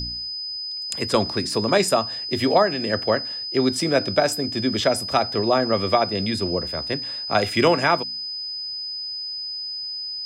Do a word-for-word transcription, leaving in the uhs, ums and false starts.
its own kli. So Lemaisa, if you are in an airport, it would seem that the best thing to do b'shas l'tchak to rely on Rav Ovadia and use a water fountain. Uh, if you don't have a